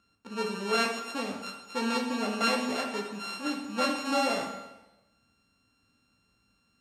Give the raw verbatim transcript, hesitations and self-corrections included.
It was his last chance, so making a mighty effort, he swooped once more.